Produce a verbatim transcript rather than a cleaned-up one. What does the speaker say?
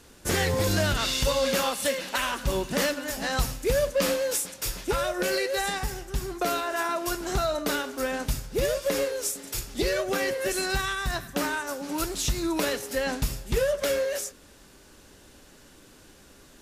For your sake, I hope heaven help you best. I really died, but I wouldn't hold my breath. You best. You wasted life, why wouldn't you waste it? You best.